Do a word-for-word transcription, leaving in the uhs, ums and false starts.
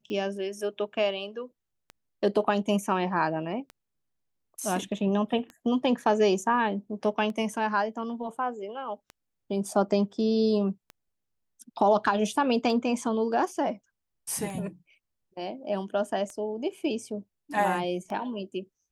que às vezes eu tô querendo, eu tô com a intenção errada, né? Eu acho que a gente não tem, não tem que fazer isso. Ah, eu tô com a intenção errada, então não vou fazer. Não. A gente só tem que colocar justamente a intenção no lugar certo. Sim. É, é um processo difícil, é. Mas realmente